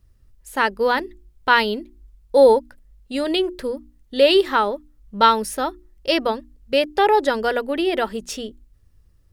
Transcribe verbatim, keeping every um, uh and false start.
ଶାଗୁଆନ, pine, okay, ୟୁନିଙ୍ଗ୍‌ଥୁ, ଲେଇହାଓ, ବାଉଁଶ ଏବଂ ବେତର ଜଙ୍ଗଲଗୁଡ଼ିଏ ରହିଛି ।